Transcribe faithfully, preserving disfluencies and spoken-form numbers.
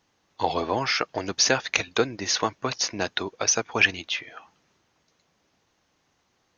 En revanche, on observe qu'elle donne des soins post-nataux à sa progéniture.